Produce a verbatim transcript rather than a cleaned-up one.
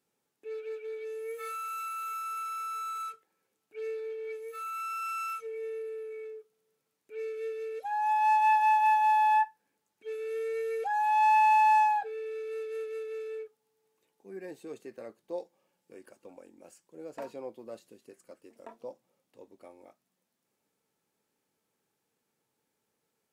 こういう練習をしていただくと良いかと思います。これが最初の音出しとして使っていただくと頭部感が